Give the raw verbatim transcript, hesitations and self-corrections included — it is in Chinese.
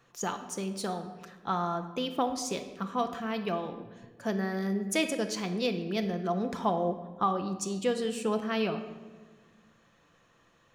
找这种呃低风险，然后它有可能在这个产业里面的龙头哦，以及就是说它有